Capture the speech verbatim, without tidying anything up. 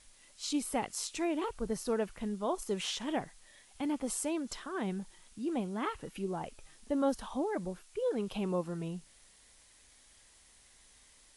She sat straight up with a sort of convulsive shudder, and at the same time, you may laugh if you like, the most horrible feeling came over me.